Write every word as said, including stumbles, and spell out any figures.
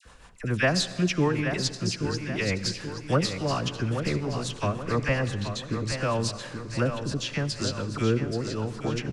The vast majority of instances, the eggs, once lodged in a favorable spot, are abandoned to themselves, left to the chances of good or ill fortune.